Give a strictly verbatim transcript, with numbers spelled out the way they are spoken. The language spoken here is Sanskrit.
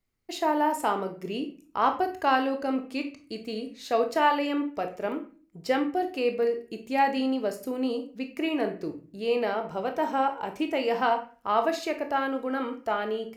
पाकशालासामग्री, आपत्कालोकं किट् इति शौचालयं पत्रं, जम्पर् केबल् इत्यादीनि वस्तूनि विक्रीणन्तु येन भवतः अतिथयः आवश्यकतानुगुणं तानि